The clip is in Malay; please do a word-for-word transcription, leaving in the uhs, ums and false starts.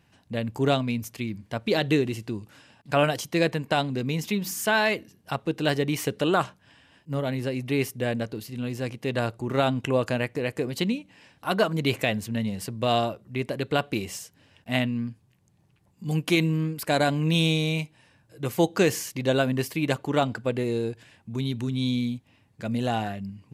dan kurang mainstream. Tapi ada di situ. Kalau nak ceritakan tentang the mainstream side, apa telah jadi setelah Nur Aniza Idris dan Datuk Siti Nurhaliza kita dah kurang keluarkan rekod-rekod macam ni, agak menyedihkan sebenarnya sebab dia tak ada pelapis. And mungkin sekarang ni the focus di dalam industri dah kurang kepada bunyi-bunyi gamelan,